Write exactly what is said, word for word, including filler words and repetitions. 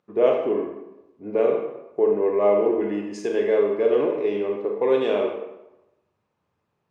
dartul ndar wonno laamorgo leydi Sénégal gadano e yonta colonial